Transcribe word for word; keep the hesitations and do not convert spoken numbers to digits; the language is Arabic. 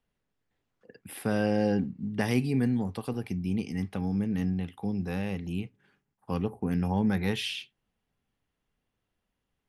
فده هيجي من معتقدك الديني ان انت مؤمن ان الكون ده ليه خالق، وان هو ما جاش